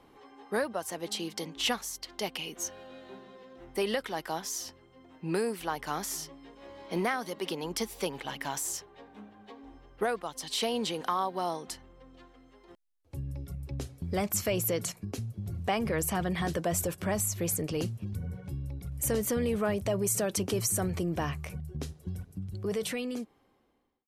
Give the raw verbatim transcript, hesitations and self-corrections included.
robots have achieved in just decades. They look like us, move like us, and now they're beginning to think like us. Robots are changing our world. Let's face it, bankers haven't had the best of press recently. So it's only right that we start to give something back. With a training